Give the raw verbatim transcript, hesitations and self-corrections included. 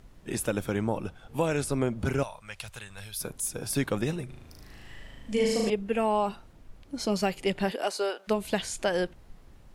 istället för i moll. Vad är det som är bra med Katarinahusets psykavdelning? Det som är bra, som sagt, är pers- alltså de flesta i